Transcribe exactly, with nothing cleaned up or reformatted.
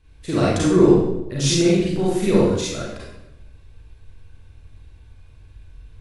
She liked to rule, and she made people feel that she liked it.